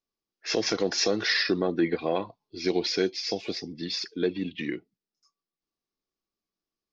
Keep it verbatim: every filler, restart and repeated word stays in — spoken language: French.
cent cinquante-cinq chemin des Gras, zéro sept, cent soixante-dix Laville-Dieu